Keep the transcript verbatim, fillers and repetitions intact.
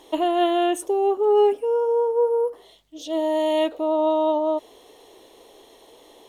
жестую, że po